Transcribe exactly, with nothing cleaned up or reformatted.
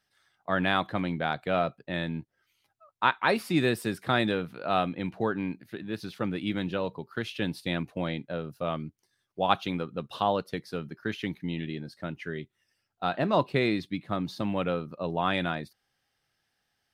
are now coming back up. And I, I see this as kind of um, important. This is from the evangelical Christian standpoint of um, watching the, the politics of the Christian community in this country. Uh, M L K has become somewhat of a lionized